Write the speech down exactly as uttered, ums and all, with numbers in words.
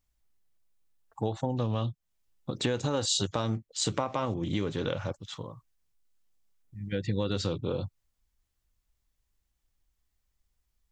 国风的吗？我觉得他的十班十八般武艺，我觉得还不错。你有没有听过这首歌？